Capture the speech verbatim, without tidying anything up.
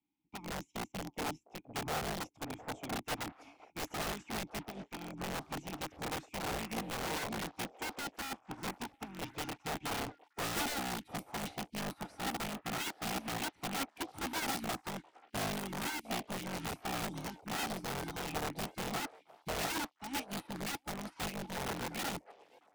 Par anciens syndicalistes devant le ministre de François Mitterrand. La stimulation était telle qu'elle a eu le plaisir d'être reçue en mairie de Rouen. Il était tout à fait reportage d'Alexandre Pierre. Autrefois, chacun sur sa route, il a quatre-vingts résultats. Et lui, c'est que j'avais fait beaucoup de choses dans l'ouvrage de Gauthier. Et là, pareil, de ce groupe, pendant ce jour de la